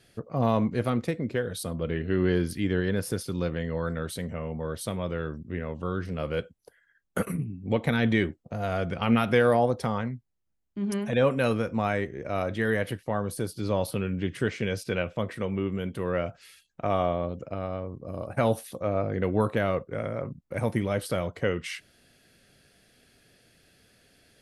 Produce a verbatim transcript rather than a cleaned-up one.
Um, if I'm taking care of somebody who is either in assisted living or a nursing home or some other, you know, version of it, what can I do? Uh, I'm not there all the time. Mm-hmm. I don't know that my uh, geriatric pharmacist is also a nutritionist and a functional movement or a uh, uh, uh, health, uh, you know, workout, uh, healthy lifestyle coach.